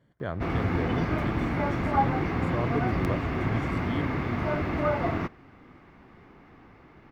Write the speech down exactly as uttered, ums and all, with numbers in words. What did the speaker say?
bir anda kendilerini sağda buldular.